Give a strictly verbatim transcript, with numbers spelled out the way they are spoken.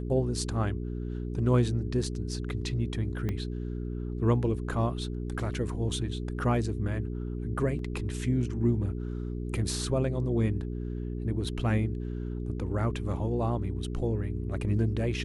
All this time, the noise in the distance had continued to increase. The rumble of carts, the clatter of horses, the cries of men, a great confused rumour came swelling on the wind, and it was plain that the rout of a whole army was pouring like an inundation